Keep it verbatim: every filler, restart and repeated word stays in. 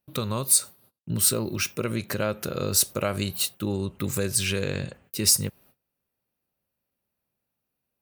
túto noc musel už prvýkrát spraviť tú, tú vec, že tesne